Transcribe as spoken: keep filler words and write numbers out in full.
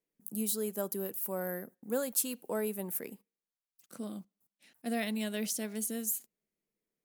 usually they'll do it for really cheap or even free. Cool. Are there any other services